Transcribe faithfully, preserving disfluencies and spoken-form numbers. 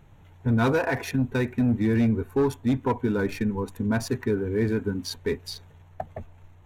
Another action taken during the forced depopulation was to massacre the residents' pets.